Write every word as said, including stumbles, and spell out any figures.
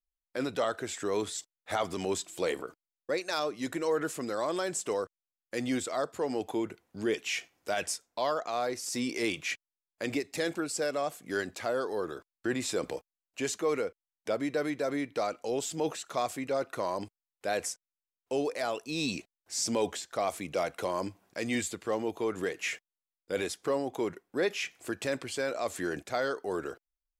and the darkest roasts have the most flavor. Right now, you can order from their online store and use our promo code RICH, that's R I C H, and get ten percent off your entire order. Pretty simple. Just go to w w w dot ole smokes coffee dot com, that's O L E smokes coffee dot com, and use the promo code RICH. That is promo code RICH for ten percent off your entire order.